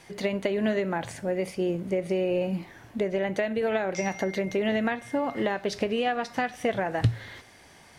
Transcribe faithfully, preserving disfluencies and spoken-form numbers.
El treinta y uno de marzo, es decir, desde, desde la entrada en vigor de la orden hasta el treinta y uno de marzo, la pesquería va a estar cerrada.